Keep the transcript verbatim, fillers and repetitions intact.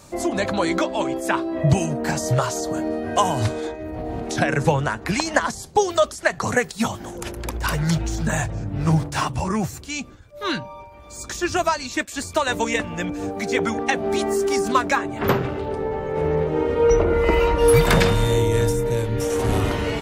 Szacunek mojego ojca. Bułka z masłem. O, czerwona glina z północnego regionu. Taniczne nuta borówki. Hmm, skrzyżowali się przy stole wojennym, gdzie był epicki zmagania.